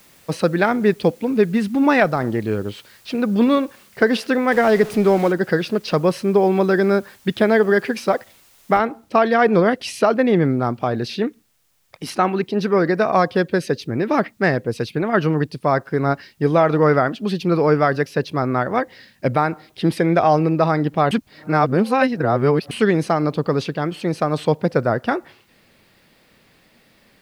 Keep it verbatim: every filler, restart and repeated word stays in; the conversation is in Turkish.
basabilen bir toplum ve biz bu mayadan geliyoruz. Şimdi bunun karıştırma gayretinde olmaları, karışma çabasında olmalarını bir kenara bırakırsak, ben Talya Aydın olarak kişisel deneyimimden paylaşayım. İstanbul ikinci bölgede A K P seçmeni var, M H P seçmeni var. Cumhur İttifakı'na yıllardır oy vermiş. Bu seçimde de oy verecek seçmenler var. E ben kimsenin de alnında hangi parti ne yapayım zahidir abi. O bir sürü insanla tokalaşırken, bir sürü insanla sohbet ederken